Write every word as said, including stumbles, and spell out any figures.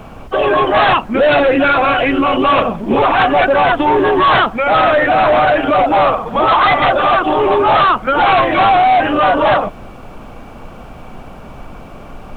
لا إله إلا الله محمد رسول الله لا إله إلا الله محمد رسول الله لا إله إلا الله